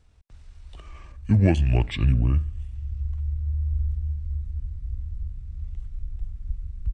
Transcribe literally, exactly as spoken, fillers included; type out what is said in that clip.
It wasn't much anyway.